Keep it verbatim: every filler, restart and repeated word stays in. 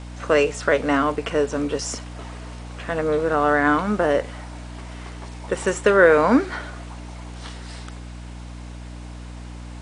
place right now because I'm just trying to move it all around, but this is the room.